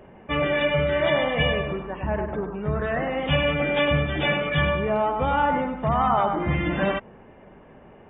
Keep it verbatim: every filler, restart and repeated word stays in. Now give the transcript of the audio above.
سحرت بنورين يا ظالم فاضل